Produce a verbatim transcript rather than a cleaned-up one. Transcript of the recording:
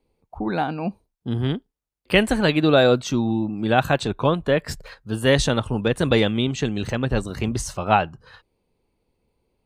כולנו. כן צריך להגיד אולי עוד שהוא מילה אחת של קונטקסט, וזה שאנחנו בעצם בימים של מלחמת האזרחים בספרד.